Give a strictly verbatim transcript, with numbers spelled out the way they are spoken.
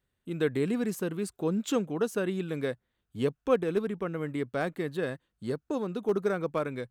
இந்த delivery service கொஞ்சம் கூட சரியில்லங்க. எப்ப டெலிவரி பண்ண வேண்டிய பேக்கேஜ எப்ப வந்து கொடுக்கறாங்க பாருங்க.